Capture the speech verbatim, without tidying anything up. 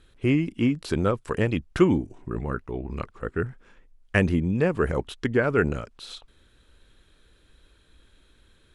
"He eats enough for any two," remarked old Nutcracker, "and he never helps to gather nuts."